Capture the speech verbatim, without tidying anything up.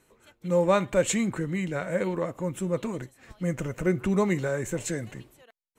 novantacinquemila euro a consumatori, mentre trentunomila a esercenti.